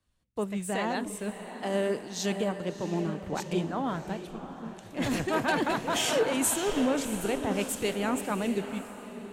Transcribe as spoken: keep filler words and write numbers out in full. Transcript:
Pas vivable, ça. Euh, je ne garderai pas mon emploi. Et non, en tête, je peux pas. Et ça, moi, je voudrais, par expérience, quand même, depuis